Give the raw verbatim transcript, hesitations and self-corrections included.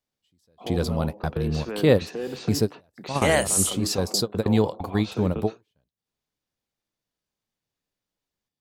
she doesn't want to have any more kids. He said, fine. Yes. And she says, so then you'll agree to an abortion.